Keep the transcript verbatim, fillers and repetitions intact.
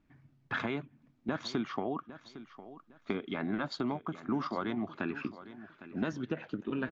تخيل نفس الشعور، في يعني نفس الموقف له شعورين مختلفين. الناس بتحكي بتقول لك